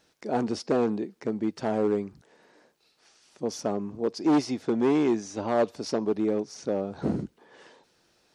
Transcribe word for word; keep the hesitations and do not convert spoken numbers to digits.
I understand it can be tiring for some. What's easy for me is hard for somebody else. Uh,